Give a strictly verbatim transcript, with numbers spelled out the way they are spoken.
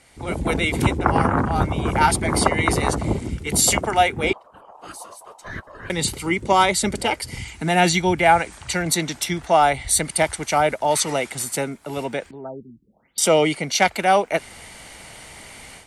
where, where they've hit the mark on the Aspect series is it's super lightweight. And is three ply Sympatex, and then as you go down, it turns into two ply Sympatex, which I'd also like because it's a, a little bit lighter. So you can check it out at